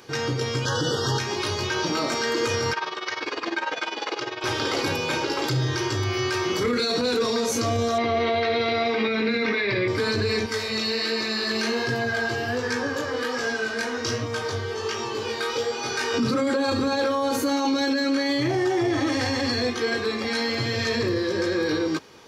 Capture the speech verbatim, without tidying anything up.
दृढ़ भरोसा मन में करके दृढ़ भरोसा मन में करके